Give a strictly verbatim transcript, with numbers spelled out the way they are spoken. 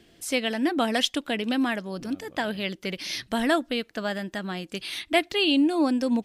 ಸಮಸ್ಯೆಗಳನ್ನು ಬಹಳಷ್ಟು ಕಡಿಮೆ ಮಾಡ್ಬೋದು ಅಂತ ತಾವು ಹೇಳ್ತೀರಿ. ಬಹಳ ಉಪಯುಕ್ತವಾದಂಥ ಮಾಹಿತಿ ಡಾಕ್ಟ್ರಿ. ಇನ್ನೂ ಒಂದು